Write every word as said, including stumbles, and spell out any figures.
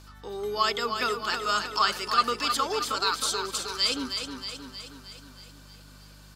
Oh, I don't know, Peppa. I think I'm a bit old for that sort of thing.